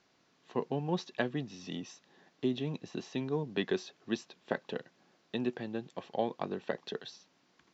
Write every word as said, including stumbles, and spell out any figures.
for almost every disease ageing is the single biggest risk factor independent of all other factors